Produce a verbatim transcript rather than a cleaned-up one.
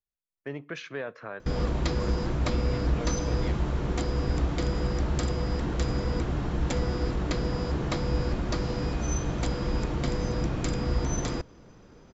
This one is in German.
Wenig Beschwertheit. Wie läuft's bei dir?